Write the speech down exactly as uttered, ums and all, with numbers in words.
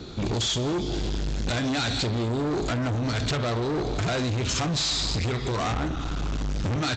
الرسل أن يعتبروا أنهم اعتبروا هذه الخمس في القرآن هم